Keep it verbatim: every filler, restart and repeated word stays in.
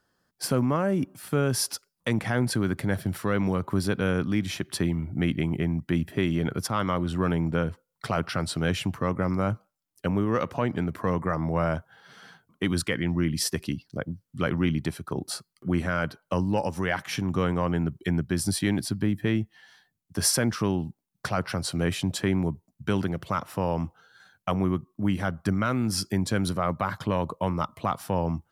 So my first encounter with the Cynefin framework was at a leadership team meeting in B P. And at the time I was running the cloud transformation program there. And we were at a point in the program where it was getting really sticky, like like really difficult. We had a lot of reaction going on in the in the business units of B P. The central cloud transformation team were building a platform, and we were we had demands in terms of our backlog on that platform